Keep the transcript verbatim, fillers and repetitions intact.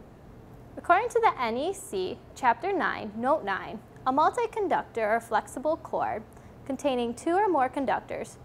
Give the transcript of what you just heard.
According to the N E C, Chapter nine, Note nine, a multi-conductor or flexible cord containing two or more conductors